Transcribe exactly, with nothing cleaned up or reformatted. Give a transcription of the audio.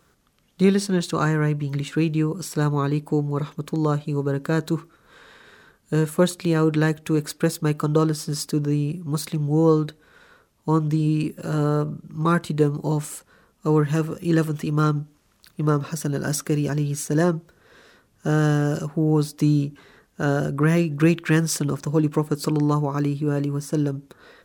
Dear listeners to I R I B English Radio, Assalamu alaikum wa rahmatullahi wa barakatuh. Uh, firstly, I would like to express my condolences to the Muslim world on the uh, martyrdom of our eleventh Imam, Imam Hassan al-Askari alayhi salam, uh, who was the uh, great great grandson of the Holy Prophet sallallahu alayhi wa sallam.